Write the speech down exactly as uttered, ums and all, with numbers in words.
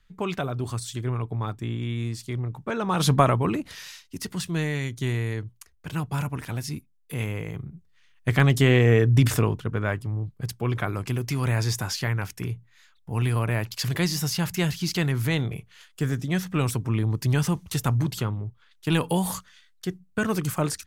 Πολύ ταλαντούχα στο συγκεκριμένο κομμάτι η συγκεκριμένη κοπέλα, μου άρεσε πάρα πολύ. Γιατί όπως είμαι και περνάω πάρα πολύ καλά, έτσι, ε, έκανε και deep throat, ρε παιδάκι μου, έτσι πολύ καλό. Και λέω τι ωραία ζεστασιά είναι αυτή. Πολύ ωραία. Και ξαφνικά η ζεστασιά αυτή αρχίζει και ανεβαίνει. Και δεν τη νιώθω πλέον στο πουλί μου, τη νιώθω και στα μπούτια μου. Και λέω, όχ, και παίρνω το κεφάλι της και